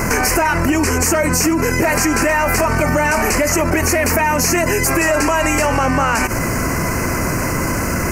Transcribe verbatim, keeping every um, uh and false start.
Stop you, search you, pat you down, fuck around. Guess your bitch ain't found shit, still money on my mind.